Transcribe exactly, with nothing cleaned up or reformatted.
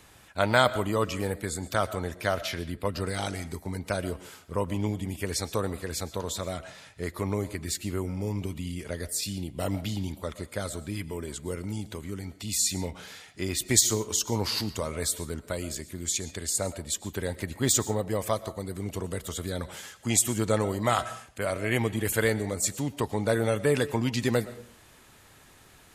A Napoli oggi viene presentato nel carcere di Poggioreale il documentario Robin Hood di Michele Santoro, e Michele Santoro sarà eh, con noi, che descrive un mondo di ragazzini, bambini in qualche caso, debole, sguarnito, violentissimo e spesso sconosciuto al resto del paese. Credo sia interessante discutere anche di questo, come abbiamo fatto quando è venuto Roberto Saviano qui in studio da noi, ma parleremo di referendum anzitutto con Dario Nardella e con Luigi De Magistris.